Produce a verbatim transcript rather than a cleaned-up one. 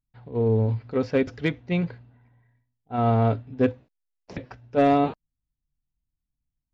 o cross-site scripting uh, detecta